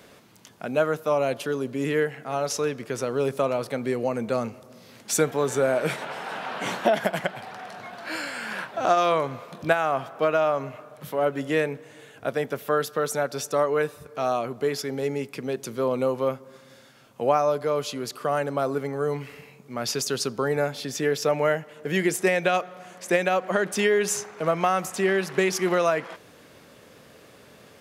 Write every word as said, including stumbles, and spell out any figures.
I never thought I'd truly be here, honestly, because I really thought I was going to be a one and done. Simple as that. um, no, but um, before I begin, I think the first person I have to start with, uh, who basically made me commit to Villanova, a while ago, she was crying in my living room. My sister Sabrina, she's here somewhere. If you could stand up, stand up. Her tears and my mom's tears basically were like,